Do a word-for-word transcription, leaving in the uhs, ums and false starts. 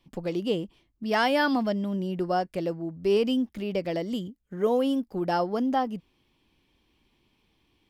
ಪುಗಳಿಗೆ ವ್ಯಾಯಾಮವನ್ನು ನೀಡುವ ಕೆಲವು ಬೇರಿಂಗ್ ಕ್ರೀಡೆಗಳಲ್ಲಿ ರೋಯಿಂಗ್ ಕೂಡ ಒಂದಾಗಿದೆ.